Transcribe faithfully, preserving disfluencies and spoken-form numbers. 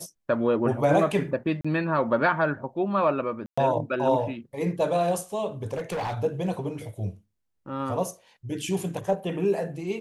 طب و- والحكومة وبركب. بتستفيد منها وببيعها للحكومة ولا بديها لهم اه اه بلوشي؟ انت بقى يا اسطى بتركب عداد بينك وبين الحكومه. اه. خلاص، بتشوف انت خدت بالليل قد ايه،